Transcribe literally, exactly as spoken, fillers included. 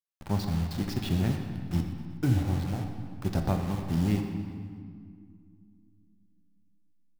Point c'est un outil exceptionnel et heureusement que tu n'as pas besoin de payer